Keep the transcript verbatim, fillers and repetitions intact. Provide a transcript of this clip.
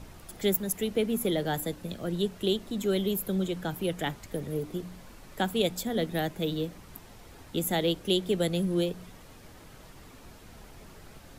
Christmas tree पे भी इसे लगा सकते हैं। और ये क्ले की ज्वेलरीज तो मुझे काफ़ी अट्रैक्ट कर रही थी, काफ़ी अच्छा लग रहा था। ये ये सारे क्ले के बने हुए